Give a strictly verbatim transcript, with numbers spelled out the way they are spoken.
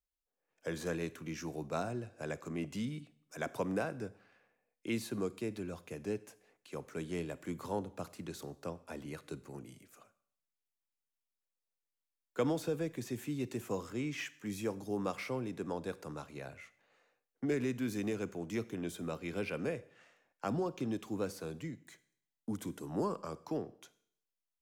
Elles allaient tous les jours au bal, à la comédie, à la promenade, et se moquaient de leur cadette qui employait la plus grande partie de son temps à lire de bons livres. Comme on savait que ces filles étaient fort riches, plusieurs gros marchands les demandèrent en mariage. Mais les deux aînés répondirent qu'ils ne se marieraient jamais, à moins qu'ils ne trouvassent un duc, ou tout au moins un comte.